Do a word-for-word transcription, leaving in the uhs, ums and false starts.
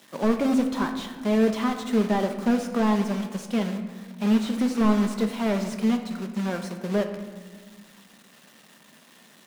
The organs of touch. They are attached to a bed of close glands under the skin, and each of these long and stiff hairs is connected with the nerves of the lip.